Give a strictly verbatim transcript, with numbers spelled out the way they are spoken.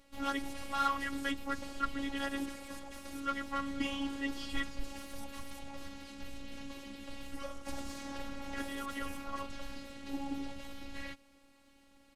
Running around your face for something you didn't. Looking for me and shit. You deal with your mouth.